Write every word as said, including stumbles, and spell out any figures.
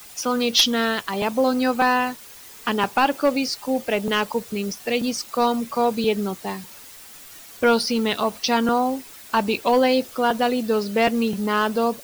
Slnečná a Jabloňová a na parkovisku pred nákupným strediskom Coop Jednota. Prosíme občanov, aby olej vkladali do zberných nádob